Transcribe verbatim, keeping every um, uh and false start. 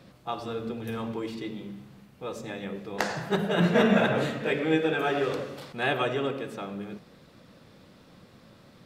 A vzhledem k tomu, že nemám pojištění, vlastně ani auto, tak by mi to nevadilo. Ne, vadilo, kecám.